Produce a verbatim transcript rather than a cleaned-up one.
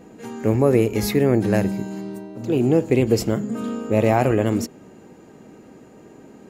ரொம்பவே எக்ஸ்பீரிமெண்டலாக இருக்குது. அதில் இன்னொரு பெரிய ப்ளஸ்னால் வேறு யாரும் இல்லை, நம்ம